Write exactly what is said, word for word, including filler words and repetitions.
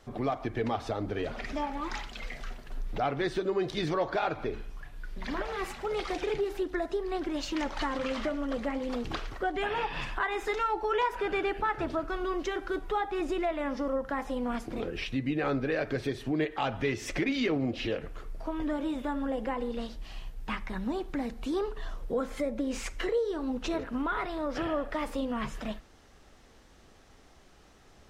Cu lapte pe masă, Andreea. Da, da. Dar vezi să nu mă închizi vreo carte. Mama spune că trebuie să-i plătim negreșit lăptarului, domnule Galilei, că de nu are să ne ocolească de departe, făcând un cerc toate zilele în jurul casei noastre. Știi bine, Andreea, că se spune a descrie un cerc. Cum doriți, domnule Galilei. Dacă nu-i plătim, o să descrie un cerc mare în jurul casei noastre.